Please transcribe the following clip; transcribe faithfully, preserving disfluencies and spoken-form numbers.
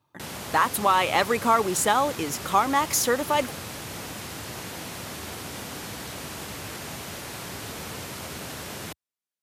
That's why every car we sell is CarMax certified.